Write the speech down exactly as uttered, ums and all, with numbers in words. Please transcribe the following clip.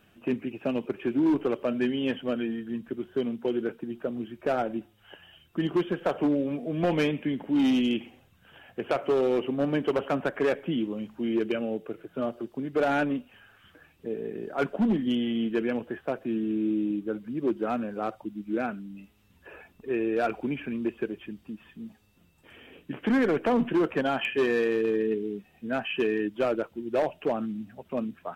i tempi che ci hanno preceduto, la pandemia, insomma l'interruzione un po' delle attività musicali. Quindi questo è stato un, un momento in cui è stato un momento abbastanza creativo, in cui abbiamo perfezionato alcuni brani, eh, alcuni li, li abbiamo testati dal vivo già nell'arco di due anni, e alcuni sono invece recentissimi. Il trio in realtà è un trio che nasce, nasce già da, da otto anni, otto anni fa.